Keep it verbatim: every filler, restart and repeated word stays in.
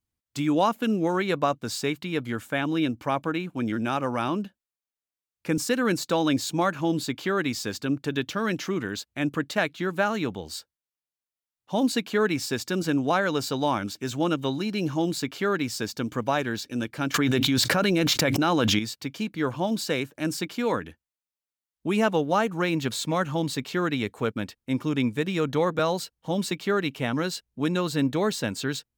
Do you often worry about the safety of your family and property when you're not around? Consider installing smart home security system to deter intruders and protect your valuables. Home security systems and wireless alarms is one of the leading home security system providers in the country that use cutting-edge technologies to keep your home safe and secured. We have a wide range of smart home security equipment, including video doorbells, home security cameras, windows and door sensors,